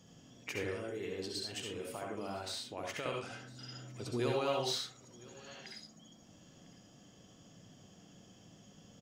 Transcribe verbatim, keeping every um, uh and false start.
The trailer is essentially a fiberglass wash tub with wheel wells.